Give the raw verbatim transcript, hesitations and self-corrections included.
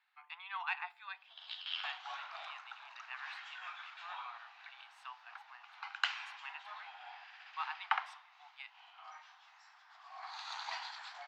And you know, I, I feel like that the idea and the need that never seen it before are pretty self-explanatory. But I think some people get